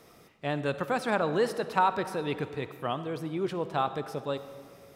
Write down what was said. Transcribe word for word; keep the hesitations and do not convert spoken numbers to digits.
And the professor had a list of topics that we could pick from. There's the usual topics of like